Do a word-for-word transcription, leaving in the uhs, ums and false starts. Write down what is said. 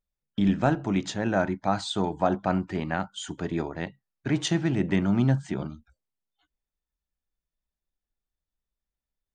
Il Valpolicella Ripasso Valpantena superiore riceve le denominazioni